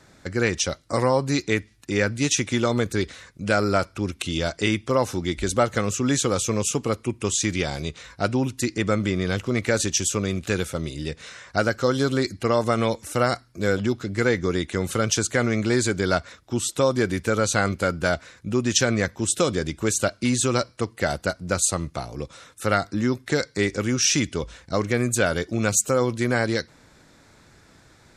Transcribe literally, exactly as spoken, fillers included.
Grecia, Rodi e e a dieci chilometri dalla Turchia, e i profughi che sbarcano sull'isola sono soprattutto siriani, adulti e bambini, in alcuni casi ci sono intere famiglie. Ad accoglierli trovano Fra eh, Luke Gregory, che è un francescano inglese della Custodia di Terrasanta, da dodici anni a custodia di questa isola toccata da San Paolo. Fra Luke è riuscito a organizzare una straordinaria